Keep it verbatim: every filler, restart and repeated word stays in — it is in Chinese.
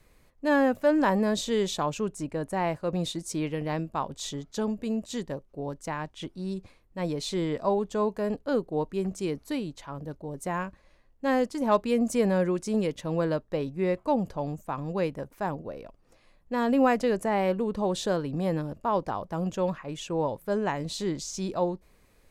那芬兰呢是少数几个在和平时期仍然保持征兵制的国家之一，那也是欧洲跟俄国边界最长的国家。那这条边界呢，如今也成为了北约共同防卫的范围哦。那另外，这个在路透社里面呢报道当中还说、哦，芬兰是西欧